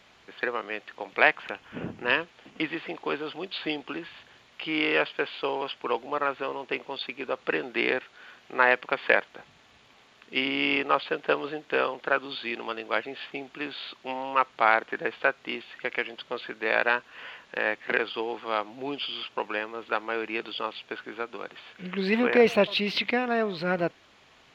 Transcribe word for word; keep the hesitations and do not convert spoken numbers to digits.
extremamente complexa, né? Existem coisas muito simples que as pessoas, por alguma razão, não têm conseguido aprender na época certa. E nós tentamos, então, traduzir numa linguagem simples uma parte da estatística que a gente considera é, que resolva muitos dos problemas da maioria dos nossos pesquisadores. Inclusive, Foi porque a estatística ela é usada